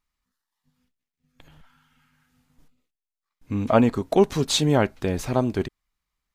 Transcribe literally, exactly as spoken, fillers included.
음, 아니 그 골프 취미할 때 사람들이